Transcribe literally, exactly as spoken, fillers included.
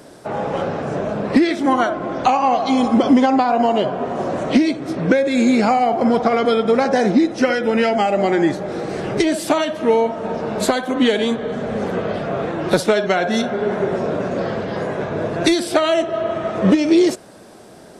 هیچ موقع آقا این میگن محرمانه، هیچ بدهی ها و مطالبات دولت در هیچ جای دنیا محرمانه نیست. این سایت رو سایت رو بیارین، اسلاید بعدی. این سایت دویست